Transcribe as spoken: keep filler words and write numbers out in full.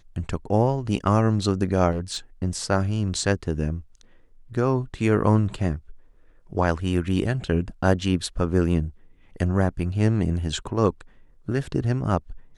and took all the arms of the guards, and Sahim said to them, "Go to your own camp," while he re-entered Ajib's pavilion, and wrapping him in his cloak, lifted him up